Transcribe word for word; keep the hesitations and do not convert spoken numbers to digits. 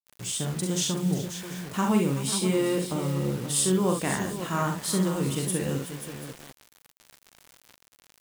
生这个生母，她会有一些呃失落感，她甚至会有一些罪恶。